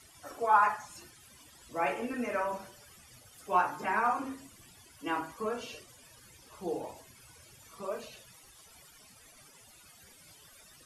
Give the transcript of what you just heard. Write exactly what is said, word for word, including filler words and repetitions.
squats, right in the middle, squat down, now push, pull, push,